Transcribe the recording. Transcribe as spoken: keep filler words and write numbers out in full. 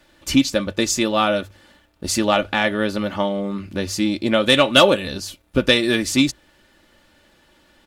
teach them, but they see a lot of they see a lot of agorism at home. They see, you know, they don't know what it is, but they, they see.